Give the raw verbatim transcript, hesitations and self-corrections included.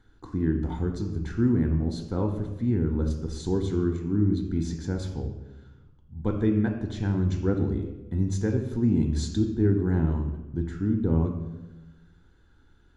cleared, the hearts of the true animals fell for fear lest the sorcerer's ruse be successful. But they met the challenge readily, and instead of fleeing, stood their ground. The true dog